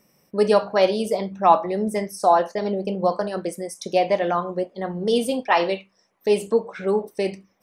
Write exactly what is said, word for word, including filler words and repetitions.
with your queries and problems and solve them, and we can work on your business together along with an amazing private Facebook group with